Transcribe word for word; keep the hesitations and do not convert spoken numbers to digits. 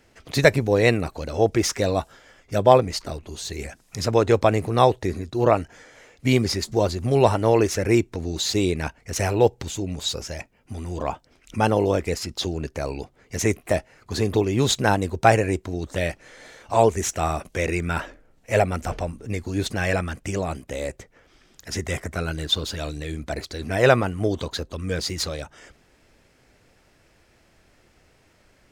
Mutta sitäkin voi ennakoida, opiskella ja valmistautua siihen. Ja sä voit jopa niin kuin nauttia niitä uran viimeisistä vuosista. Mullahan oli se riippuvuus siinä ja sehän loppui sumussa se mun ura. Mä en ollut oikein sit suunnitellut. Ja sitten kun siinä tuli just nämä niin kuin päihderiippuvuuteen altistaa perimä, elämäntapa, niin kuin just nämä elämäntilanteet ja sitten ehkä tällainen sosiaalinen ympäristö. Nämä elämänmuutokset on myös isoja.